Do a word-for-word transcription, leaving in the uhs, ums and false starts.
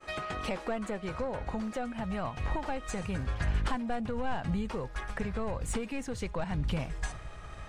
객관적이고 공정하며 포괄적인 한반도와 미국 그리고 세계 소식과 함께